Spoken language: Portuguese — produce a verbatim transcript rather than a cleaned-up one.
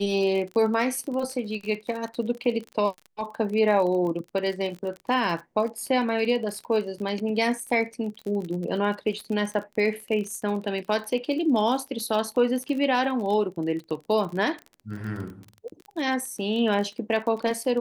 E por mais que você diga que ah, tudo que ele toca vira ouro, por exemplo, tá, pode ser a maioria das coisas, mas ninguém acerta em tudo. Eu não acredito nessa perfeição também. Pode ser que ele mostre só as coisas que viraram ouro quando ele tocou, né? Uhum. Não é assim, eu acho que para qualquer ser